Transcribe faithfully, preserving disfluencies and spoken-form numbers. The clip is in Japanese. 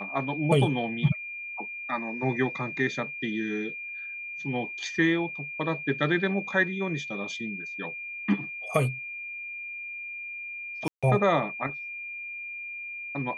あの元農民、はい、あの農業関係者っていうその規制を取っ払って誰でも買えるようにしたらしいんですよ。はい。ただああの